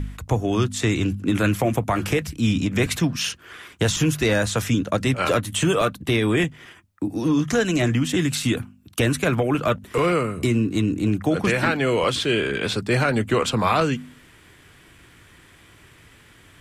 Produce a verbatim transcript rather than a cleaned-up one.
på hovedet til en, en eller anden form for banket i et væksthus. Jeg synes, det er så fint. Og det, ja. og det, tyder, og det er jo ikke... Udklædning af en livseliksir. Ganske alvorligt. Og jo, jo, jo. En, en, en god kostyme... Det har han jo også... Øh, altså, det har han jo gjort så meget i.